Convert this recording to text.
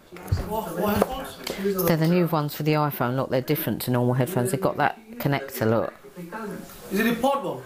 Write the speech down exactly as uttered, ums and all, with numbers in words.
They're the new ones for the iPhone. Look, they're different to normal headphones. They've got that connector, look. Is it a portable?